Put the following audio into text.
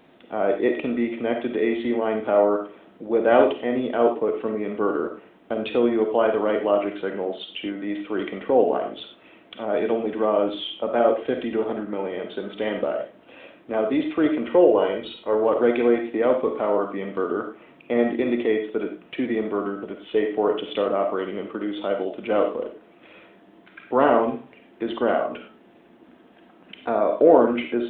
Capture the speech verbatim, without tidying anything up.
Uh, it can be connected to A C line power without any output from the inverter until you apply the right logic signals to these three control lines. Uh, it only draws about fifty to one hundred milliamps in standby. Now, these three control lines are what regulates the output power of the inverter and indicates that it, to the inverter that it's safe for it to start operating and produce high voltage output. Brown is ground. Uh, orange is